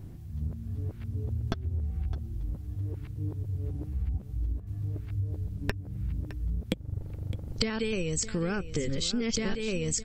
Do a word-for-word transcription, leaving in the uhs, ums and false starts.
Data is corrupted. Data is